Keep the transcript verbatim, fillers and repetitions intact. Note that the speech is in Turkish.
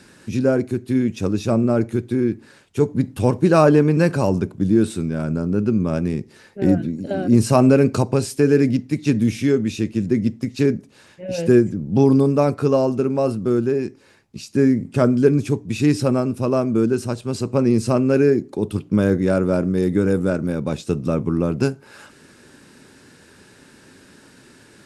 Öğrenciler kötü, çalışanlar kötü. Çok bir torpil alemine kaldık biliyorsun yani anladın mı? Hani e, Evet, evet, insanların kapasiteleri gittikçe düşüyor bir şekilde. Gittikçe işte evet. burnundan kıl aldırmaz böyle işte kendilerini çok bir şey sanan falan böyle saçma sapan insanları oturtmaya yer vermeye, görev vermeye başladılar buralarda.